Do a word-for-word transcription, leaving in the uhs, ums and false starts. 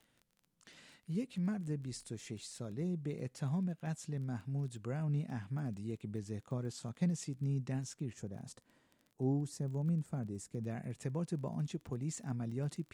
یک مرد بیست و شش ساله به اتهام قتل محمود براونی احمد، یک بزهکار ساکن سیدنی، دستگیر شده است. او سومین فردی است که در ارتباط با آنچه پلیس عملیاتی